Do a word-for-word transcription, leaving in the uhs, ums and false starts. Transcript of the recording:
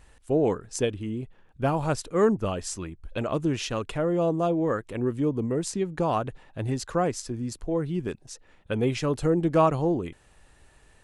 For, said he, thou hast earned thy sleep, and others shall carry on thy work, and reveal the mercy of God and his Christ to these poor heathens, and they shall turn to God wholly.